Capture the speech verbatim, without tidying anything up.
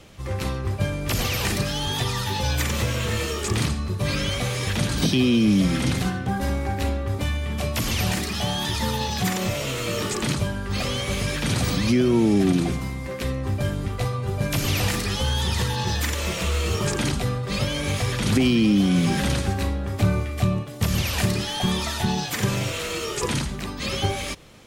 Key. U. V.